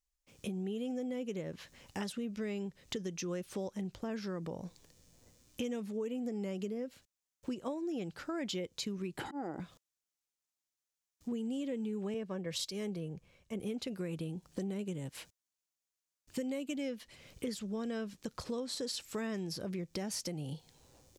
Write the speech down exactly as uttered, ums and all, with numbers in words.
in meeting the negative as we bring to the joyful and pleasurable. In avoiding the negative, we only encourage it to recur. We need a new way of understanding and integrating the negative. The negative is one of the closest friends of your destiny.